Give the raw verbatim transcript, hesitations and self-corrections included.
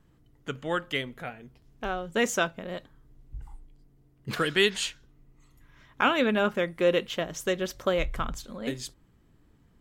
The board game kind. Oh, they suck at it. Cribbage? I don't even know if they're good at chess. They just play it constantly. They just